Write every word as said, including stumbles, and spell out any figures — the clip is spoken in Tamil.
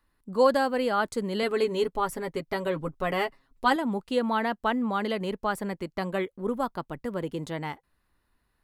கோதாவரி ஆற்று நிலவெளி நீர்ப்பாசனத் திட்டங்கள் உட்பட பல முக்கியமான பன்மாநில நீர்ப்பாசனத் திட்டங்கள் உருவாக்கப்பட்டு வருகின்றன.